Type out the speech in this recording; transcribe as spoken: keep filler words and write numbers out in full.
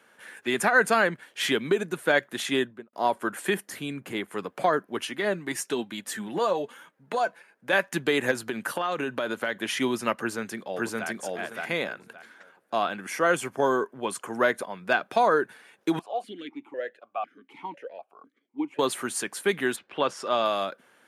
The entire time, she admitted the fact that she had been offered fifteen K for the part, which again may still be too low, but that debate has been clouded by the fact that she was not presenting all presenting all at hand. Uh, and if Schreier's report was correct on that part, it was also likely correct about her counteroffer, which was for six figures plus uh,